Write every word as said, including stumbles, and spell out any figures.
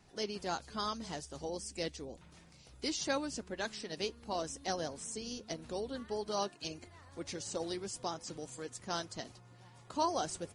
lady dot com has the whole schedule. This show is a production of Eight Paws, L L C and Golden Bulldog, Incorporated, which are solely responsible for its content. Call us with